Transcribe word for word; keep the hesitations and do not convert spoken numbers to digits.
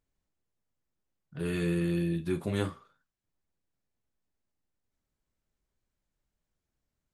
Euh, de combien?